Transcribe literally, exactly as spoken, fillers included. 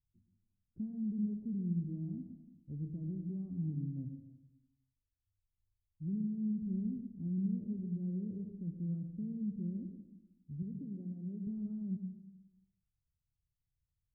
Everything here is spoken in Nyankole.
kandi n'okurindwa obutabugwa murimo. Buri muntu aine obugabe bw'okushashura sente zirikwingana n'ez'abandi.